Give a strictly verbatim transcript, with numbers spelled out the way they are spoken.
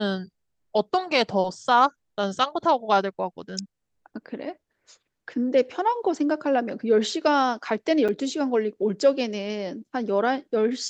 어떤 게 더 싸? 난 싼 거 타고 가야 될 것 같거든. 아, 그래? 근데 편한 거 생각하려면 그 열 시간, 갈 때는 열두 시간 걸리고 올 적에는 한 열한, 열